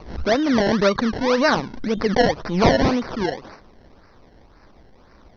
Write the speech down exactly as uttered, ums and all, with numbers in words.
Then the man broke into a run, with the goats right on his heels.